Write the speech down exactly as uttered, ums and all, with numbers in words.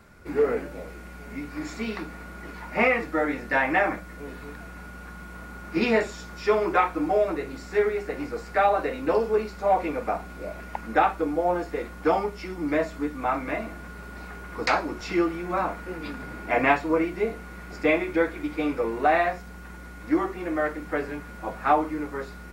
Good. You, you see, Hansberry is dynamic. Mm-hmm. He has shown Doctor Moreland that he's serious, that he's a scholar, that he knows what he's talking about. Yeah. Doctor Moreland said, don't you mess with my man, because I will chill you out. Mm-hmm. And that's what he did. Stanley Durkee became the last European-American president of Howard University.